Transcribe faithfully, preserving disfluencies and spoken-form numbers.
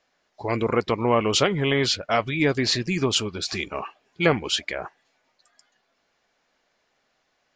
Cuando retornó a Los Ángeles, había decidido su destino: la música.